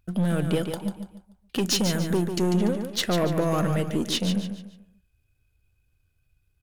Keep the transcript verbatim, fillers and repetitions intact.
me odiko ki ceng abic ducu coo boro me dyeceng.